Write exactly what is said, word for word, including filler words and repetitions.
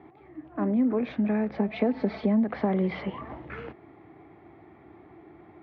А мне больше нравится общаться с Яндекс Алисой.